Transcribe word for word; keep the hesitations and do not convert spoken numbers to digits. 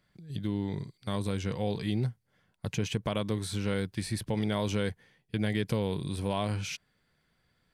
idú naozaj, že all in. A čo ešte paradox, že ty si spomínal, že jednak je to zvlášť